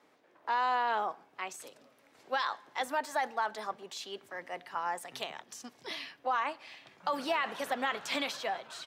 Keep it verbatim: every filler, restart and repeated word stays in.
Oh, I see. Well, as much as I'd love to help you cheat for a good cause, I can't. Why? Oh, yeah, because I'm not a tennis judge.